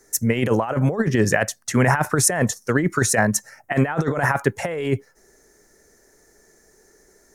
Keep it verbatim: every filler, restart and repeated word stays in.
made a lot of mortgages at two and a half percent, three percent, and now they're going to have to pay